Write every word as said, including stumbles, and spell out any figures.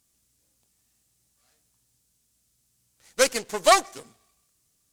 They can provoke them,